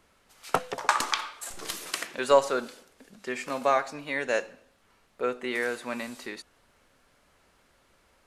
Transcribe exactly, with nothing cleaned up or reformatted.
There's also an additional box in here that both the arrows went into.